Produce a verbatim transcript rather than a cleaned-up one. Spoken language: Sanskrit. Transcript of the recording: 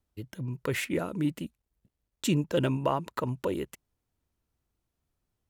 एतं पश्यामीति चिन्तनं मां कम्पयति।